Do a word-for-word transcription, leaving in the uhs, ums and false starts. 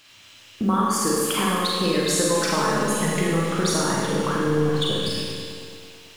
Masters cannot hear civil trials and do not preside in criminal matters.